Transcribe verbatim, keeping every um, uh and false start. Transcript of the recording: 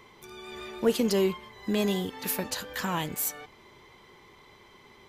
We can do many different kinds.